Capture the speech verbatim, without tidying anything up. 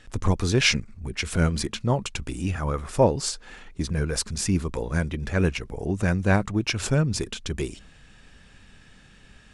The proposition, which affirms it not to be, however false, is no less conceivable and intelligible than that which affirms it to be.